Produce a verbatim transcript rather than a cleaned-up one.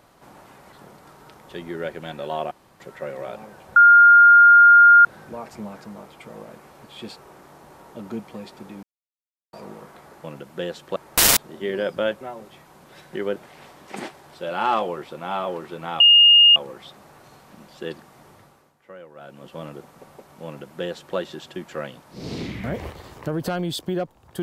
So you recommend a lot of trail riding? Lots and lots and lots of trail riding. It's just a good place to do a lot of work. One of the best places. You hear that, babe? Knowledge. Hear what? Said hours and hours and hours. Said trail riding was one of the one of the best places to train. All right. Every time you speed up to